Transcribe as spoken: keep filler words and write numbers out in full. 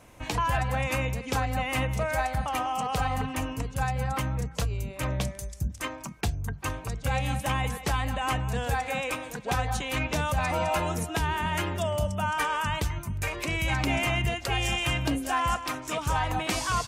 Where you never come. You dry up your tears. Days I stand at the gate, watching the postman go by. He didn't even stop to hand me a